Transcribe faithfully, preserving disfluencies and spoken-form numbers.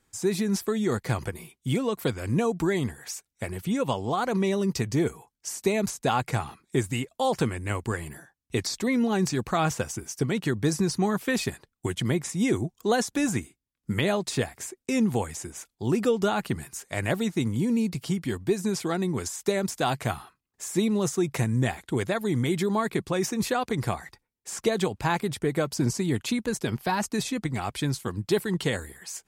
Decisions for your company. You look for the no-brainers. And if you have a lot of mailing to do, Stamps dot com is the ultimate no-brainer. It streamlines your processes to make your business more efficient, which makes you less busy. Mail checks, invoices, legal documents, and everything you need to keep your business running with Stamps dot com. Seamlessly connect with every major marketplace and shopping cart. Schedule package pickups and see your cheapest and fastest shipping options from different carriers.